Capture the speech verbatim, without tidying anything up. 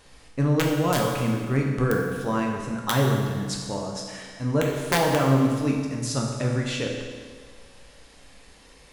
In a little while came a great bird flying with an island in its claws, and let it fall down on the fleet and sunk every ship.